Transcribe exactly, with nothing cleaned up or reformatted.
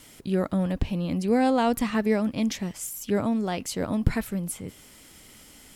your own opinions. You are allowed to have your own interests, your own likes, your own preferences.